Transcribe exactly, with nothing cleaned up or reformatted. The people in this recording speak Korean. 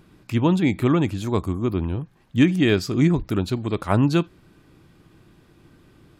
기본적인 결론의 기조가 그거거든요. 여기에서 의혹들은 전부 다 간접